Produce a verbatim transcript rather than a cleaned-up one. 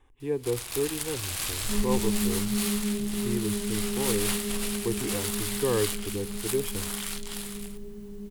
He had thus thirty men with him, twelve of whom he was to employ were to act as guards for the expedition.